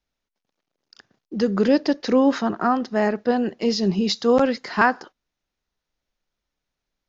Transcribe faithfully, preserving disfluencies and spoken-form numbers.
De Grutte Troe fan Antwerpen is in histoarysk hart.